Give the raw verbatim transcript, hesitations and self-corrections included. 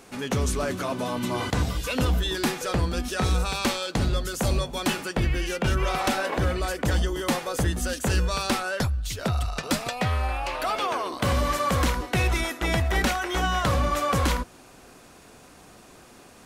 Me just like Obama. Tell me feelings, you know me can't hide. Tell me so love me to give you the right. Girl like you, you have a sweet sexy vibe. Come on.